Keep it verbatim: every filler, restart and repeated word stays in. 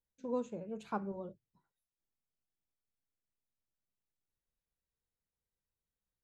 漱口水就差不多了。